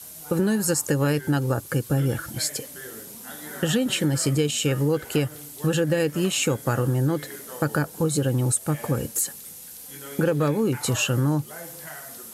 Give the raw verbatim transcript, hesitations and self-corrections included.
вновь застывает на гладкой поверхности. Женщина, сидящая в лодке, выжидает еще пару минут, пока озеро не успокоится. Гробовую тишину